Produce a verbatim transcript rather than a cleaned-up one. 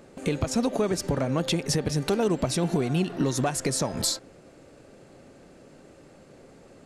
El pasado jueves por la noche se presentó la agrupación juvenil Los Vázquez Sons.